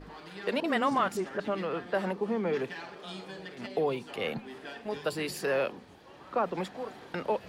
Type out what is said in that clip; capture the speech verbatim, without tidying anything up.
Ja nimenomaan siis tässä on tähän niin kuin hymyilyt oikein. Mutta siis kaatumiskurssin